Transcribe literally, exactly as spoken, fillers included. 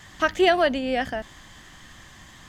พักเที่ยงพอดีอะค่ะ